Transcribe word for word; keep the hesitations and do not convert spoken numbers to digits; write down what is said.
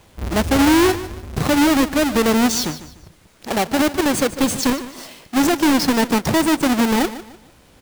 La famille, première école de la mission. Alors, pour répondre à cette question, nous accueillons ce matin trois intervenants.